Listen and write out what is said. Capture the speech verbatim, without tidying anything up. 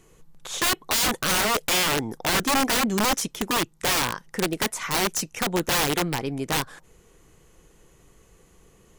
keep an eye on, 어딘가에 눈을 지키고 있다. 그러니까 잘 지켜보다 이런 말입니다.